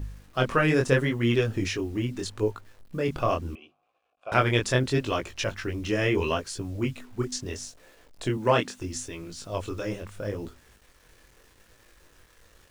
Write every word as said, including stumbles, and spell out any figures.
I pray that every reader who shall read this book may pardon me for having attempted, like a chattering jay or like some weak witness, to write these things after they had failed.